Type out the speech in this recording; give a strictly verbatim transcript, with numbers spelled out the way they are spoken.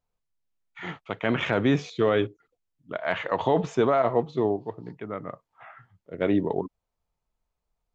فكان خبيث شويه. لا، خ- خبث بقى، خبث وكده. انا غريب اقول.